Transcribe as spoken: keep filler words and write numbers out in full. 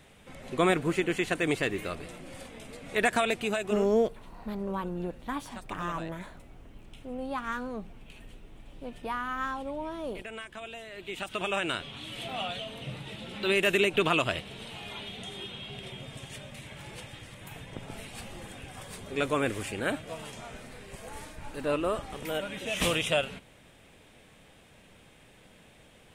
গমের ভুসি টুসির সাথে মিশাই দিতে হবে। এটা খাওয়ালে কি হয় গরু?มันวันหยุดราชการนะรู้หรือยังหยุดยาวด้วยএটা না খাওয়ালে কি স্বাস্থ্য ভালো হয় না? তবে এটা দিলে একটু ভালো হয়। এগুলো গমের ভুসি না, এটা হলো আপনার সরিষার